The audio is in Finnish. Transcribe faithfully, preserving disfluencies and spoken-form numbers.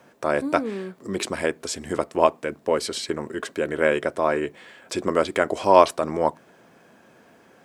Tai että mm. miksi mä heittäisin hyvät vaatteet pois, jos siinä on yksi pieni reikä. Tai sitten mä myös ikään kuin haastan mua